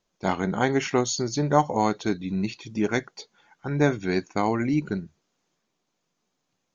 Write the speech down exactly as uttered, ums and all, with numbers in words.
Darin eingeschlossen sind auch Orte, die nicht direkt an der Wethau liegen.